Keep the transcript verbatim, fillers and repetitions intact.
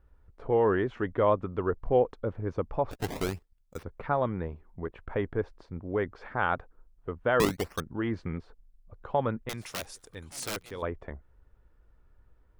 Tories regarded the report of his apostasy as a calumny which Papists and Whigs had, for very different reasons, a common interest in circulating.